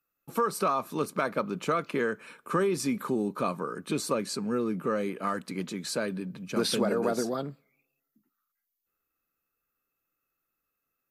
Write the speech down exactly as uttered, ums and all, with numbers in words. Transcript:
First off, let's back up the truck here. Crazy cool cover. Just like some really great art to get you excited to jump into the sweater weather one?